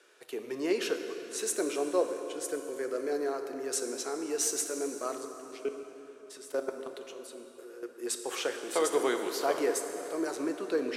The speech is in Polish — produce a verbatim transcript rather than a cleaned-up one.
Takie mniejsze, system rządowy, system powiadamiania tymi es em esami jest systemem bardzo dużym, systemem dotyczącym, jest powszechnym całego systemem. Województwa. Tak jest. Natomiast my tutaj musimy